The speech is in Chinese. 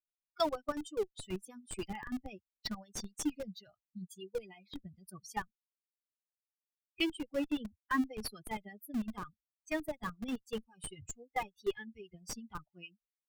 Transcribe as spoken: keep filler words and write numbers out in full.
更为关注谁将取代安倍成为其继任者以及未来日本的走向。根据规定，安倍所在的自民党将在党内尽快选出代替安倍的新党魁，